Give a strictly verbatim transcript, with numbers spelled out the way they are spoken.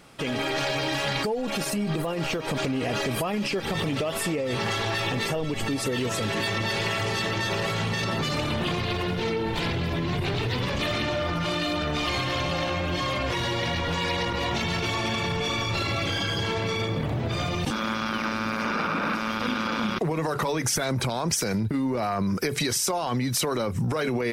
Go to see Divine Shirt Company at divine shirt company dot c a and tell them which Police Radio sent you. One of our colleagues, Sam Thompson, who, um, if you saw him, you'd sort of right away